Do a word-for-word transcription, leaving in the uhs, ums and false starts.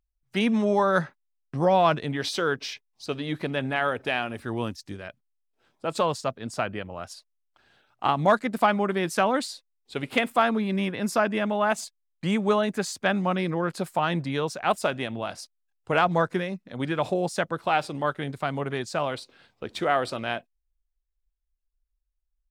be more broad in your search so that you can then narrow it down if you're willing to do that. That's all the stuff inside the M L S. Uh, market to find motivated sellers. So if you can't find what you need inside the M L S, be willing to spend money in order to find deals outside the M L S. Put out marketing, and we did a whole separate class on marketing to find motivated sellers, like two hours on that.